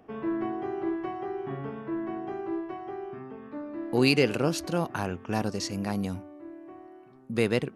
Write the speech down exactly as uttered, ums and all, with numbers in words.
Huir el rostro al claro desengaño. Beber